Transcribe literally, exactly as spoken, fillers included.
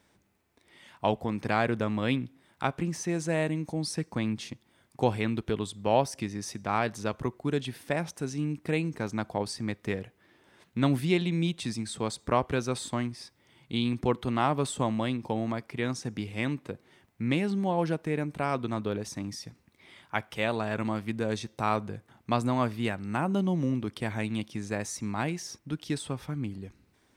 Ao contrário da mãe, a princesa era inconsequente, correndo pelos bosques e cidades à procura de festas e encrencas na qual se meter. Não via limites em suas próprias ações e importunava sua mãe como uma criança birrenta, mesmo ao já ter entrado na adolescência. Aquela era uma vida agitada, mas não havia nada no mundo que a rainha quisesse mais do que sua família.